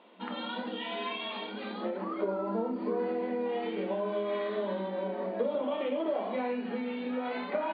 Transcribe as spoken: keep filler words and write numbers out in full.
Todo, mami, duro. Y al fin lo alcanza.